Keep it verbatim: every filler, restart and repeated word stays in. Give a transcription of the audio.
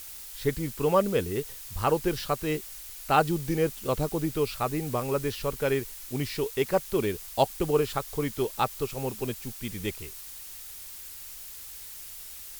সেটির প্রমাণ মেলে ভারতের সাথে তাজউদ্দিনের তথাকথিত স্বাধীন বাংলাদেশ সরকারের উনিশশো একাত্তরের অক্টোবরে স্বাক্ষরিত আত্মসমর্পণের চুক্তিটি দেখে